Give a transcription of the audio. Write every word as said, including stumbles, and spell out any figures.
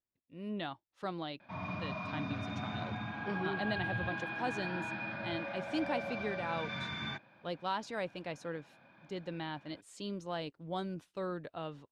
No, from, like, the time he was a child. Uh, Mhm. and then I have a bunch of cousins, and I think I figured out like, last year, I think I sort of did the math, and it seems like one third of